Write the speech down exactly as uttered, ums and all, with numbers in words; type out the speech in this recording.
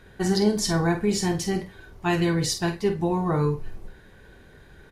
Residents are represented by their respective borough